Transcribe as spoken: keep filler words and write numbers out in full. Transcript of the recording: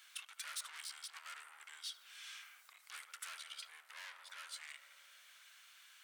what the task always is, no matter who it is. Like the guys you just named, all those guys, he